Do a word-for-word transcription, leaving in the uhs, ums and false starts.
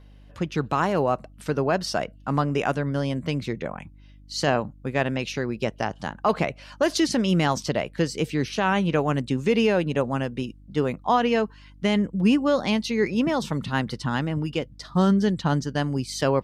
put your bio up for the website among the other million things you're doing. So we got to make sure we get that done. Okay, let's do some emails today, because if you're shy and you don't want to do video and you don't want to be doing audio, then we will answer your emails from time to time, and we get tons and tons of them. We so